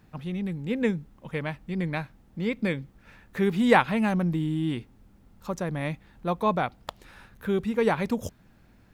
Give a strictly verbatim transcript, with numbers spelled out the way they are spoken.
เอาพี่นิดหนึ่งนิดหนึ่งโอเคไหมนิดหนึ่งนะนิดหนึ่งคือพี่อยากให้งานมันดีเข้าใจไหมแล้วก็แบบคือพี่ก็อยากให้ทุกคน